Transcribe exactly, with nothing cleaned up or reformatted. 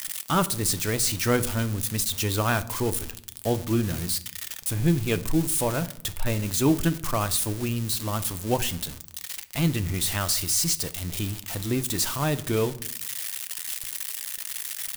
After this address, he drove home with Mister Josiah Crawford, Old Bluenose, for whom he had pulled fodder to pay an exorbitant price for Weems' Life of Washington, and in whose house his sister and he had lived as hired girl